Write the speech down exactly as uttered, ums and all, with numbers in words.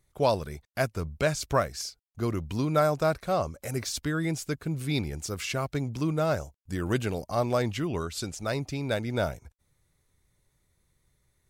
Quality at the best price. Go to Blue Nile dot com and experience the convenience of shopping Blue Nile, the original online jeweler since nineteen ninety-nine.